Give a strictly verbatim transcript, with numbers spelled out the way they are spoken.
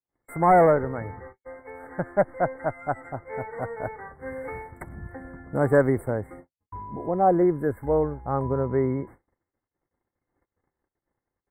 Smile at me. Nice heavy fish. But when I leave this world, I'm going to be